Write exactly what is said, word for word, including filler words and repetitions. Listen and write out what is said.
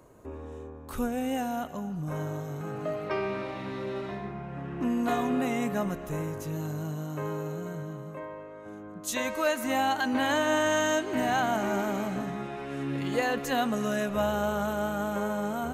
ခွဲရအောင်မှာနောင်နေကမသေးကြကြေကွဲစရာအနမ်းများရတမလွယ်ပါ